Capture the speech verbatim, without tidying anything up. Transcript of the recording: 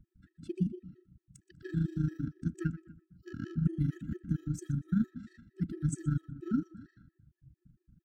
Jadi uh, tetap uh, benar atau salah pada masa lalu